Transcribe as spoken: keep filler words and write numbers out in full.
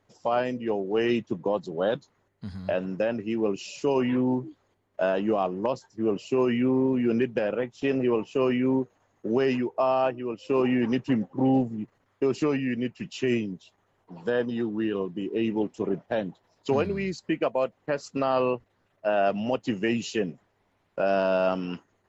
find your way to God's word, mm-hmm. and then he will show you uh, you are lost. He will show you you need direction. He will show you where you are. He will show you you need to improve. He will show you you need to change. Then you will be able to repent. So mm-hmm. when we speak about personal uh, motivation, um,